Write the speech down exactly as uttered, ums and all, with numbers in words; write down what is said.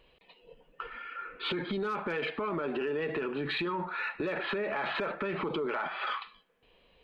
Ce qui n'empêche pas, malgré l'interdiction, l'accès à certains photographes.